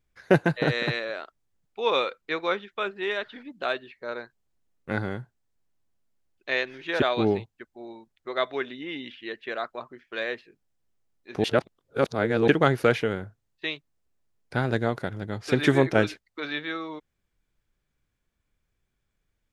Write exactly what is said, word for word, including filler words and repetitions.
É, pô, eu gosto de fazer atividades, cara. Aham. É, no geral, assim, Tipo, tipo, jogar boliche, atirar com arco e flecha. Esse- poxa, eu, eu tiro com arco e flecha. Sim, Tá, legal, cara, legal. Sempre tive inclusive, vontade. inclusive, inclusive